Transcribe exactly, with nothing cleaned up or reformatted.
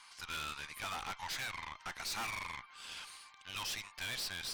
dedicada a coser, a casar los intereses